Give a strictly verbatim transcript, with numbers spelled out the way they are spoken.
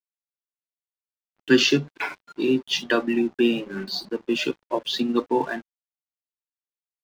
Bishop H. W. Baynes, the Bishop of Singapore and